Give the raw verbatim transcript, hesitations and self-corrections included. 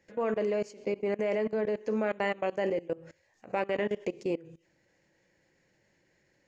പോകണ്ടല്ലോ വെച്ചിട്ട് പിന്നെ നേരം കേടെത്തും വേണ്ട നമ്മളതല്ലല്ലോ. അപ്പം അങ്ങനെ ഇട്ടിരിക്കുന്നു.